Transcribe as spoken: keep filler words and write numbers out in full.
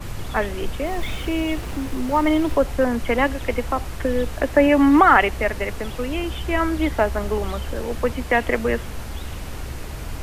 aș zice, și oamenii nu pot să înțeleagă că, de fapt, asta e o mare pierdere pentru ei și am zis asta în glumă, că opoziția trebuie să